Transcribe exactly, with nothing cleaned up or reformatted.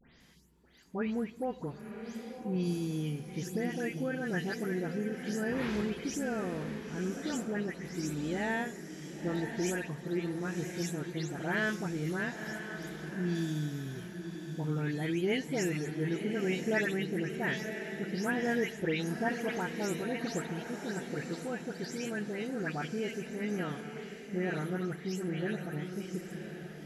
Fue muy poco. Y si ustedes recuerdan, allá por el dos mil diecinueve, el municipio anunció un plan de accesibilidad donde se iban a construir más de ciento ochenta rampas y demás. Y por lo, la evidencia de, de lo que uno ve claramente no está. Entonces, más allá de preguntar qué ha pasado con eso, porque incluso en los presupuestos se sigue manteniendo una partida que este año debe rondar unos cinco millones para el